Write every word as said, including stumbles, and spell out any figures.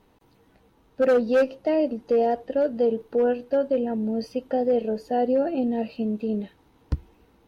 Proyecta el Teatro del Puerto de la Música de Rosario en Argentina.